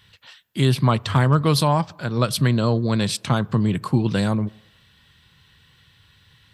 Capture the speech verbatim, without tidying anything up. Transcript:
is my timer goes off and lets me know when it's time for me to cool down.